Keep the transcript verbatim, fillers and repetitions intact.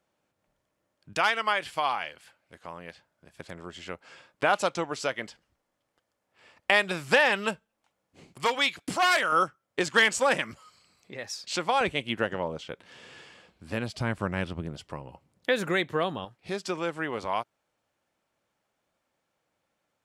Dynamite five, they're calling it, the fifth anniversary show. That's October second. And then, the week prior is Grand Slam. Yes. Shivani can't keep track of all this shit. Then it's time for a Nigel McGuinness promo. It was a great promo. His delivery was awesome.